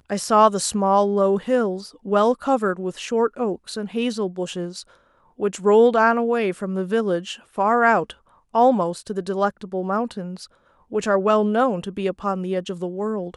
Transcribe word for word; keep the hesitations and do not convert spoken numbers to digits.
I saw the small, low hills, well covered with short oaks and hazel bushes, which rolled on away from the village, far out, almost to the Delectable Mountains, which are well known to be upon the edge of the world.